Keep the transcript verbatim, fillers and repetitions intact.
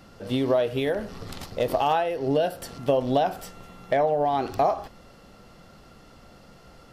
view right here. If I lift the left aileron up,